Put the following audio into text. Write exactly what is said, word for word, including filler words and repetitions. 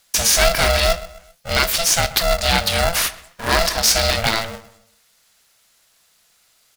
Sesekali, Nafissatou Dia Diouf, votre Sénégal.